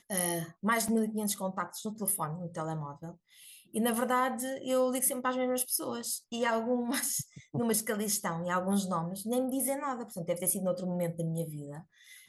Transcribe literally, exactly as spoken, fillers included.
uh, mais de mil e quinhentos contactos no telefone, no telemóvel, e na verdade eu ligo sempre para as mesmas pessoas, e algumas, numas que ali estão, e alguns nomes, nem me dizem nada, portanto deve ter sido noutro momento da minha vida,